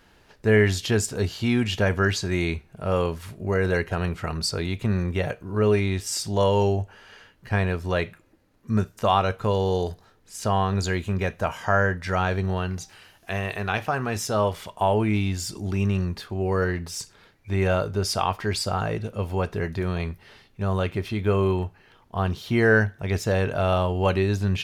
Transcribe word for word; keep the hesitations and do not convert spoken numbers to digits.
there's just a huge diversity of where they're coming from. So you can get really slow, kind of like methodical songs, or you can get the hard driving ones. And, and I find myself always leaning towards the uh, the softer side of what they're doing. You know, like if you go on here, like I said, uh, What Is and